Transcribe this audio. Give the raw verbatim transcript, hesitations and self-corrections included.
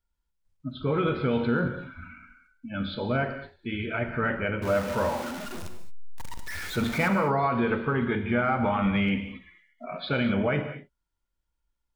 Let's go to the filter and select the iCorrect Edit Lab Pro. Since Camera Raw did a pretty good job on the uh, setting the white